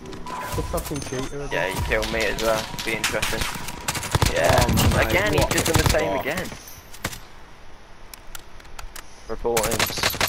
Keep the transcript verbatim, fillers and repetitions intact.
The fucking cheater. Yeah, he killed me as well. Be interesting. Yeah. Oh, again, he's just done the same what? again. Reporting.